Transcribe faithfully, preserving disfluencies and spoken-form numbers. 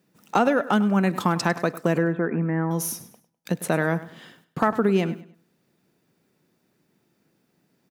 other unwanted contact like letters or emails, et cetera, property and